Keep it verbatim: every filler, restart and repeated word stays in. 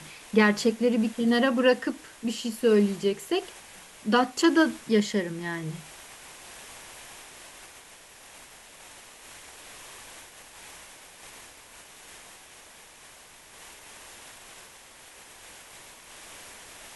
Gerçekleri bir kenara bırakıp bir şey söyleyeceksek Datça'da yaşarım yani.